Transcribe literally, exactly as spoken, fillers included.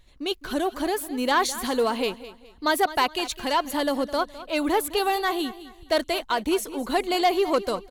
मी खरोखरच निराश झालो आहे. माझं पॅकेज खराब झालं होतं एवढंच केवळ नाही, तर ते आधीच उघडलेलंही होतं.